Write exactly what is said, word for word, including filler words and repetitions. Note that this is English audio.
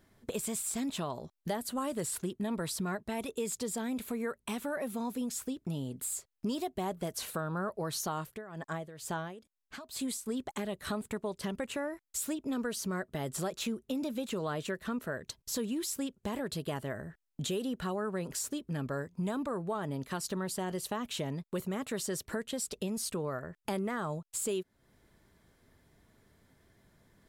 is essential. That's why the Sleep Number Smart Bed is designed for your ever-evolving sleep needs. Need a bed that's firmer or softer on either side? Helps you sleep at a comfortable temperature? Sleep Number Smart Beds let you individualize your comfort, so you sleep better together. J D Power ranks Sleep Number number one in customer satisfaction with mattresses purchased in-store. And now, save...